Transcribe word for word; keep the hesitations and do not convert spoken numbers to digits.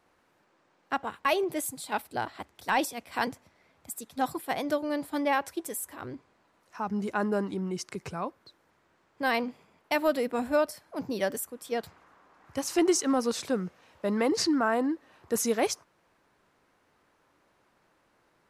Aber ein Wissenschaftler hat gleich erkannt, dass die Knochenveränderungen von der Arthritis kamen. Haben die anderen ihm nicht geglaubt? Nein, er wurde überhört und niederdiskutiert. Das finde ich immer so schlimm, wenn Menschen meinen, dass sie recht